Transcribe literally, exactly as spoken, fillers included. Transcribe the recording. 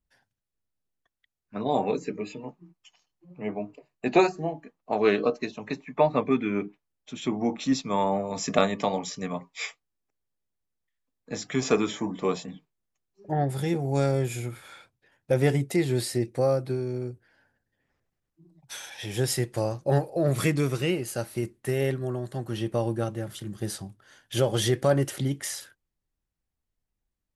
Maintenant, en vrai, c'est passionnant. Mais bon. Et toi, sinon, en vrai, autre question. Qu'est-ce que tu penses un peu de tout ce wokisme en ces derniers temps dans le cinéma? Est-ce que ça te saoule, toi aussi? En vrai, ouais, je... la vérité, je sais pas de... Je sais pas. En, en vrai de vrai, ça fait tellement longtemps que j'ai pas regardé un film récent. Genre, j'ai pas Netflix.